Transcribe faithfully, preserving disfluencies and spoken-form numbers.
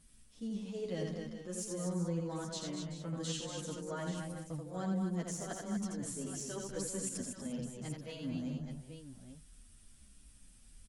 He hated this lonely watching from the shores of life of one who had sought intimacy so persistently and vainly.